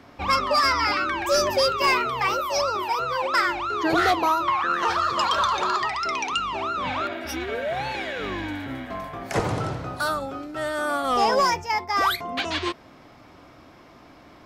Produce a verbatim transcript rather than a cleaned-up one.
快过来，进去这儿反省五分钟吧。真的吗？Oh no！ 给我这个。